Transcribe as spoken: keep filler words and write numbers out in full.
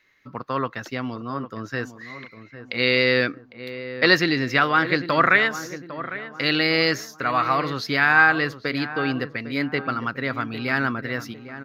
por todo lo que hacíamos, ¿no? Entonces, eh, él es el licenciado Ángel Torres, él es trabajador social, es perito independiente para la materia familiar, en la materia civil.